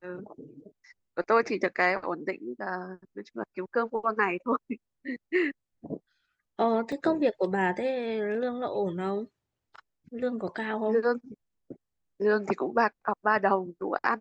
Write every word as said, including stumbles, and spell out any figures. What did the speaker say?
Ừ. Của tôi thì được cái ổn định, à, nói chung là kiếm cơm qua ngày thôi. Ờ, thế công việc của bà thế lương nó ổn không? Lương có cao không? lương lương thì cũng bạc cọc ba đồng đủ ăn